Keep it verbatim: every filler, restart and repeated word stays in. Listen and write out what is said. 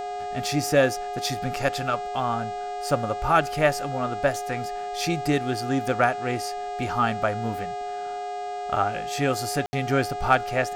And she says that she's been catching up on some of the podcasts, and one of the best things she did was leave the rat race behind by moving. Uh, she also said she enjoys the podcast